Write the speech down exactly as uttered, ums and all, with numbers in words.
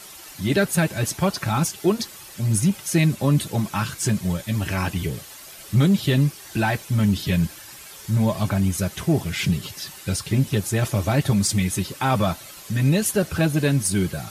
Jederzeit als Podcast und um siebzehn und um achtzehn Uhr im Radio. München bleibt München, nur organisatorisch nicht. Das klingt jetzt sehr verwaltungsmäßig, aber Ministerpräsident Söder